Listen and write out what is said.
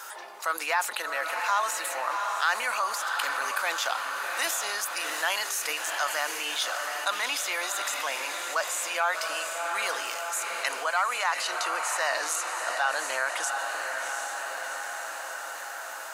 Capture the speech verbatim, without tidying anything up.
From the African American Policy Forum, I'm your host, Kimberly Crenshaw. This is the United States of Amnesia, a mini-series explaining what C R T really is and what our reaction to it says about America's